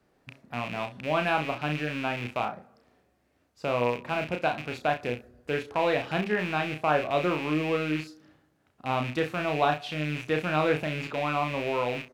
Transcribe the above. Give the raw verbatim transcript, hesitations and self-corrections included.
I don't know, one out of one hundred ninety-five. So kind of put that in perspective. There's probably one hundred ninety-five other rulers, um, different elections, different other things going on in the world.